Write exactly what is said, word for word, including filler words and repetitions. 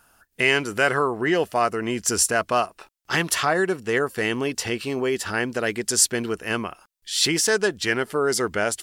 and that her real father needs to step up. I'm tired of their family taking away time that I get to spend with Emma. She said that Jennifer is her best